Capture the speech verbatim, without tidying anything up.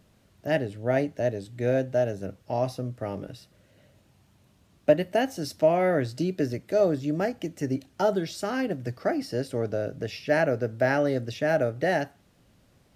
That is right, that is good, that is an awesome promise. But if that's as far or as deep as it goes, you might get to the other side of the crisis, or the, the shadow, the valley of the shadow of death,